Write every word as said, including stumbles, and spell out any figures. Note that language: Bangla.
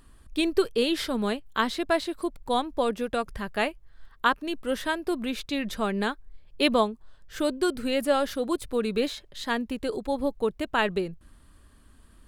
কিন্তু এই সময় আশেপাশে খুব কম পর্যটক থাকায়, আপনি প্রশান্ত বৃষ্টির ঝর্ণা এবং সদ্য ধুয়ে যাওয়া সবুজ পরিবেশ শান্তিতে উপভোগ করতে পারবেন।